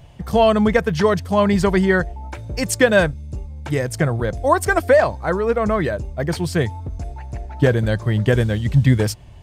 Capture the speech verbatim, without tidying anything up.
clone him. We got the George Clooney's over here. It's gonna, yeah, it's gonna rip. Or it's gonna fail. I really don't know yet. I guess we'll see. Get in there, queen. Get in there. You can do this.